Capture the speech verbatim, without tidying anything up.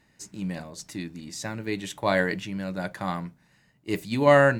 emails to the sound of ages choir at gmail dot com. If you are